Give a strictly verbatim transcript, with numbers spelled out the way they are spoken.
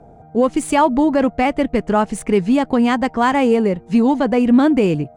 O oficial búlgaro Peter Petrov escrevia à cunhada Clara Eller, viúva da irmã dele.